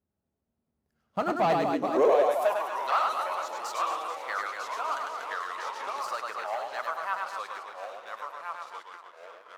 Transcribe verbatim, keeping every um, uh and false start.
Hunter Biden. Biden. Biden. Biden.